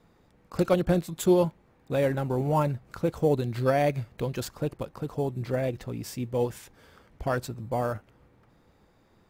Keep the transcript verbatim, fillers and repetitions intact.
Click on your pencil tool, layer number one, click, hold, and drag. Don't just click, but click, hold, and drag until you see both parts of the bar